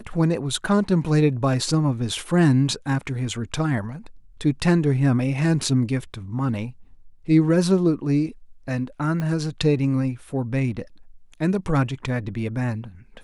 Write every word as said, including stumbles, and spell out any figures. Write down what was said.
when it was contemplated by some of his friends after his retirement to tender him a handsome gift of money, he resolutely and unhesitatingly forbade it, and the project had to be abandoned.